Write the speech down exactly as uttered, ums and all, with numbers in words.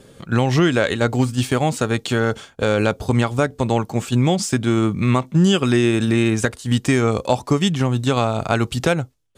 L'enjeu et la, et la grosse différence avec euh, la première vague pendant le confinement, c'est de maintenir les, les activités euh, hors Covid, j'ai envie de dire, à, à l'hôpital.